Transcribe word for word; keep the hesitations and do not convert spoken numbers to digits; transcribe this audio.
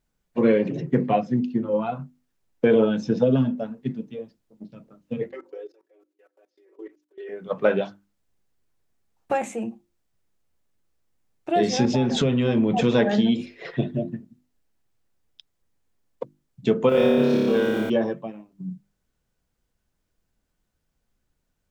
por eventos que pasen que uno va, pero esa es la ventaja que tú tienes, como estar tan cerca, puedes sacar un día para decir, uy, estoy en la playa. Pues sí, pero sí Ese me es el parece sueño de muchos bueno. aquí. Yo por eso un viaje para